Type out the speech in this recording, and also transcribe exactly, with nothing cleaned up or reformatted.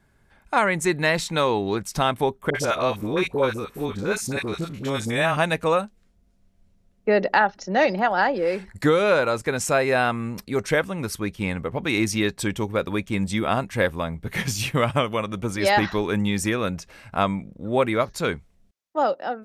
R N Z National, it's time for Critter of the Week. Always look forward to this. Nicola joins me now. Hi, Nicola. Good afternoon. How are you? Good. I was going to say um, you're travelling this weekend, but probably easier to talk about the weekends you aren't travelling because you are one of the busiest yeah. people in New Zealand. Um, what are you up to? Well, I've